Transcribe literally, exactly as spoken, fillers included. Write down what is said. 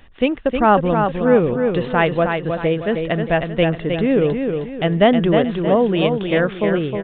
Think the, Think problem, the problem through, through, decide what's the safest and best thing to do, and then do it slowly and carefully.